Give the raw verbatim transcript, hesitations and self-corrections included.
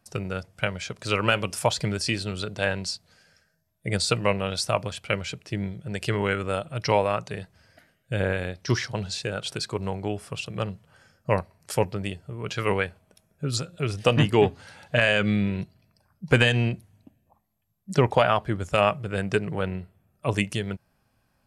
than the Premiership, because I remember the first game of the season was at Dens against St Mirren, an established Premiership team, and they came away with a, a draw that day. Uh, Joe Shaughnessy actually scored an own goal for St Mirren, or for Dundee, whichever way. It was it was a Dundee goal. Um, but then they were quite happy with that, but then didn't win a league game.